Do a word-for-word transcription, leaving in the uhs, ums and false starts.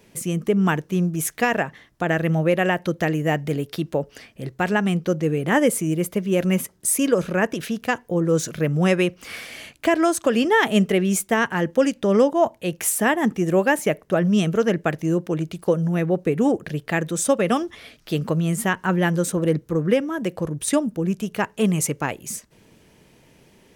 presidente Martín Vizcarra para remover a la totalidad del equipo. El Parlamento deberá decidir este viernes si los ratifica o los remueve. Carlos Colina entrevista al politólogo, exar antidrogas y actual miembro del partido político Nuevo Perú, Ricardo Soberón, quien comienza hablando sobre el problema de corrupción política en ese país.